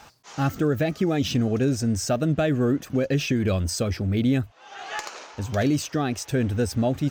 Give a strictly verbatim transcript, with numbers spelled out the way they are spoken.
after evacuation orders in southern Beirut were issued on social media. Israeli strikes turned this multi